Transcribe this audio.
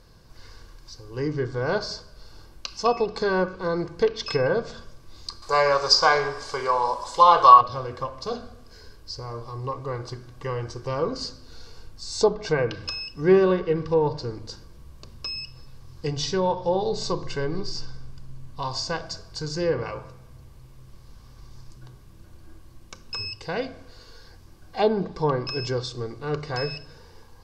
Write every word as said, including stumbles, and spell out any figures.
So leave reverse, throttle curve and pitch curve, they are the same for your flybarred helicopter, so I'm not going to go into those. Subtrim, really important. Ensure all subtrims are set to zero. Okay. Endpoint adjustment, okay.